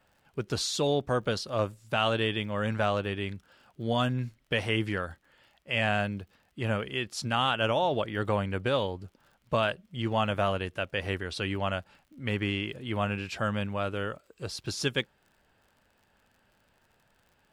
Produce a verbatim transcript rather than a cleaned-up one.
with the sole purpose of validating or invalidating one behavior. And, you know, it's not at all what you're going to build, but you want to validate that behavior. So you want to, maybe you want to determine whether a specific